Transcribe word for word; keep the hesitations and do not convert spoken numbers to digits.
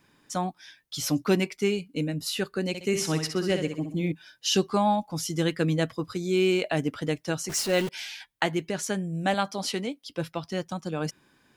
qui sont connectés et même surconnectés sont exposés à des contenus choquants, considérés comme inappropriés, à des prédateurs sexuels, à des personnes mal intentionnées qui peuvent porter atteinte à leur estime.